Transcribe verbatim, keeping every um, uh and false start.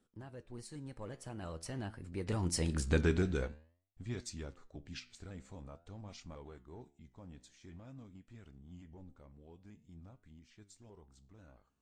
Nawet łysy nie poleca na ocenach w Biedronce X D D D D. Więc jak kupisz strajfona, to masz małego i koniec, siemano i piernij bąka młody i napij się clorox blech.